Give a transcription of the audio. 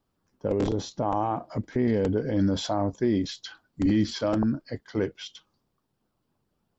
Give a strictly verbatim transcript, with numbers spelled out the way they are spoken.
There was a star appeared in the southeast, ye sun eclipsed.